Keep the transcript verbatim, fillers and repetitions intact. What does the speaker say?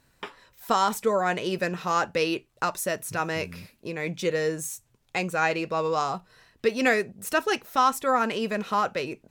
fast or uneven heartbeat, upset stomach, mm. you know, jitters, anxiety, blah, blah, blah. But, you know, stuff like fast or uneven heartbeat,